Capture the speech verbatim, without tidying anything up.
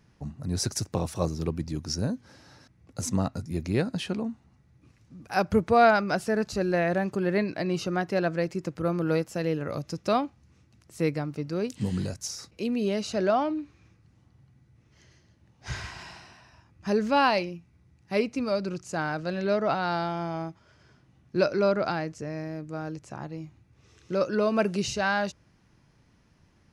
אני עושה קצת פרפרזה, זה לא בדיוק זה. אז מה, יגיע השלום? אפרופו הסרט של רן קולרין, אני שמעתי עליו, ראיתי את הפרומו, לא יצא לי לראות אותו. זה גם וידוי. מומלץ. אם יהיה שלום, הלוואי. הייתי מאוד רוצה, אבל אני לא רואה, לא, לא רואה את זה, לצערי. לא, לא מרגישה